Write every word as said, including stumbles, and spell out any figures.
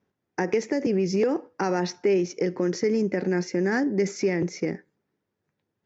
Aquesta divisió abasteix el Consell Internacional de Ciència.